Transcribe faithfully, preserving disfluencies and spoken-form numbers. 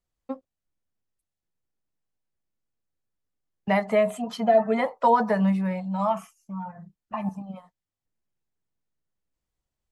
Deve ter sentido a agulha toda no joelho. Nossa senhora, tadinha.